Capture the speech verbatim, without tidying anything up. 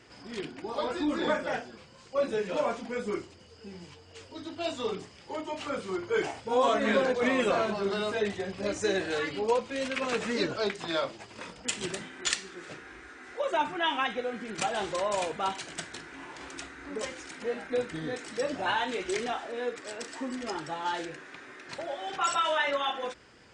Quanto pessoas? Quanto pessoas? Quanto pessoas? Ei, boa, minha querida. Não sei, vou pedir vazio. Ai, diabo. Uzafuna ngaje lo mpingi bhala ngoba lengane lena ekhulunywa ngayo ubaba wayo wabo